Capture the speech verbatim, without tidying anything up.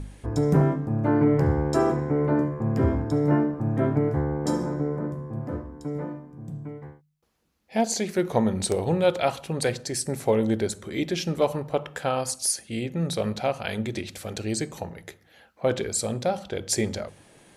Herzlich willkommen zur hundertachtundsechzigsten Folge des Poetischen Wochenpodcasts Jeden Sonntag ein Gedicht von Therese Krommig. Heute ist Sonntag, der zehnte